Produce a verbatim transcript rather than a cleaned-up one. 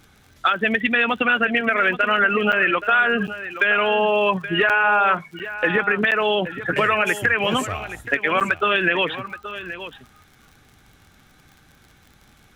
Hace mes y medio más o menos también me reventaron la luna del local, pero ya el día primero se fueron al extremo, ¿no? De quemarme todo el negocio.